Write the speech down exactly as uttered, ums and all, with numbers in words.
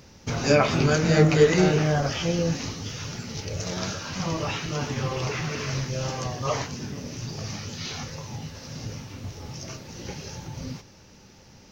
يا رحمن يا كريم يا رحيم يا رحمن يا رحيم يا رب.